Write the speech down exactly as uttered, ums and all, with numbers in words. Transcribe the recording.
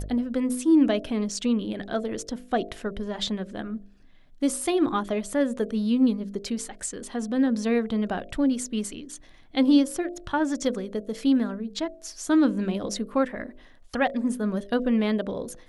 and have been seen by Canestrini and others to fight for possession of them. This same author says that the union of the two sexes has been observed in about twenty species, and he asserts positively that the female rejects some of the males who court her, threatens them with open mandibles,